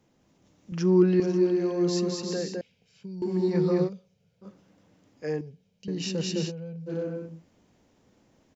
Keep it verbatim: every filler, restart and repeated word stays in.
Julio Cesar, Foo Mee Har, and T Sasitharan.